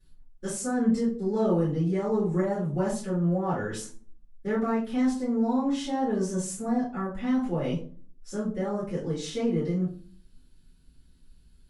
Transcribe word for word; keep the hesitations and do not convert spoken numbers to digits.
The sun dipped low into yellow-red western waters, thereby casting long shadows aslant our pathway, so delicately shaded in